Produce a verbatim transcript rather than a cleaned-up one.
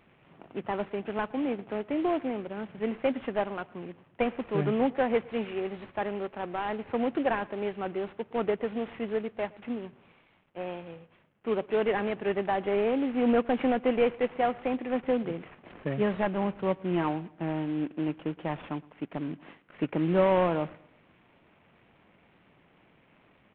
E estava sempre lá comigo. Então, eu tenho boas lembranças. Eles sempre estiveram lá comigo. O tempo todo. Sim. Nunca restringi eles de estarem no meu trabalho. Sou muito grata mesmo a Deus por poder ter os meus filhos ali perto de mim. É, tudo, a, priori, a minha prioridade é eles e o meu cantinho ateliê especial sempre vai ser o deles. Sim. E eles já dão a sua opinião hum, naquilo que acham que fica, que fica melhor ou